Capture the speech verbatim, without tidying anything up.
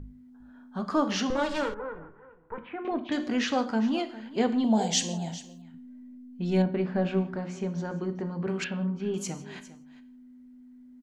А как же моя мама? Почему ты пришла ко мне и обнимаешь меня? Я прихожу ко всем забытым и брошенным детям.